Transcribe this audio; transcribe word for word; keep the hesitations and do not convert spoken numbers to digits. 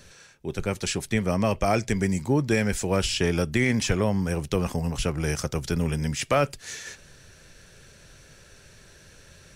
הוא תקף את השופטים ואמר, פעלתם בניגוד מפורש לדין. שלום, ערב טוב, אנחנו אומרים עכשיו לכתבתנו לענייני משפט.